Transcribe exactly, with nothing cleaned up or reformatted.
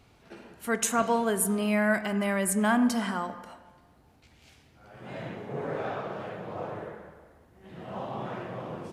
For trouble is near, and there is none to help.